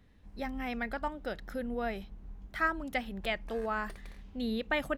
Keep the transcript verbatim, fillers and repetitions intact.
ยังไงมันก็ต้องเกิดขึ้นเว้ยถ้ามึงจะเห็นแก่ตัวหนีไปคน